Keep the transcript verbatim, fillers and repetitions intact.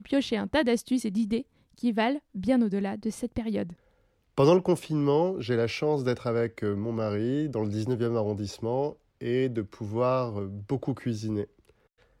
pioché un tas d'astuces et d'idées qui valent bien au-delà de cette période. Pendant le confinement, j'ai la chance d'être avec mon mari dans le dix-neuvième arrondissement et de pouvoir beaucoup cuisiner.